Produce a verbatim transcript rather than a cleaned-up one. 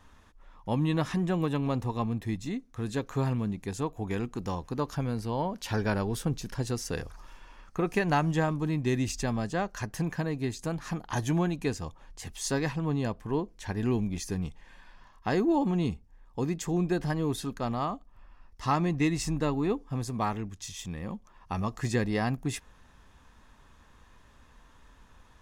엄니는 한 정거장만 더 가면 되지? 그러자 그 할머니께서 고개를 끄덕끄덕 하면서 잘 가라고 손짓하셨어요. 그렇게 남자 한 분이 내리시자마자 같은 칸에 계시던 한 아주머니께서 잽싸게 할머니 앞으로 자리를 옮기시더니 아이고 어머니 어디 좋은 데 다녀오실까나? 다음에 내리신다고요? 하면서 말을 붙이시네요. 아마 그 자리에 앉고 싶